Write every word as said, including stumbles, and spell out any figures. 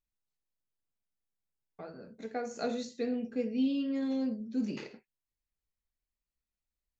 Olha, por acaso, às vezes depende um bocadinho do dia.